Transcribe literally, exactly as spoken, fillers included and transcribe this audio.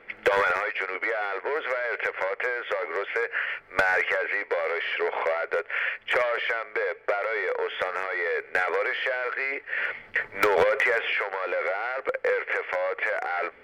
دامنه‌های جنوبی البرز و ارتفاعات زاگرس مرکزی بارش رخ خواهد داد. چهارشنبه برای استانهای نوار شرقی، نقاطی از شمال غرب، ارتفاعات